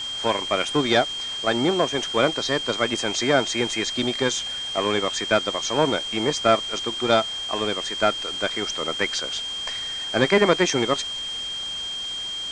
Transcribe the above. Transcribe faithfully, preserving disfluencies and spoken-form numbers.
Forn per estudiar, l'any mil nou-cents quaranta-set es va llicenciar en Ciències Químiques a la Universitat de Barcelona i més tard es doctorà a la Universitat de Houston, a Texas. En aquella mateixa universitat